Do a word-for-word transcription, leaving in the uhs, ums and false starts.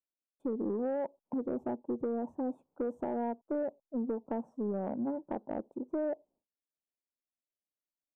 尻を腕先で優しく触って動かすような形で